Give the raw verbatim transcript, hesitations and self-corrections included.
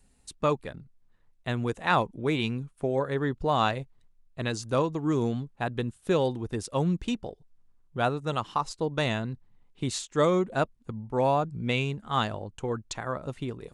spoken, and without waiting for a reply, and as though the room had been filled with his own people, rather than a hostile band, he strode up the broad main aisle toward Tara of Helium.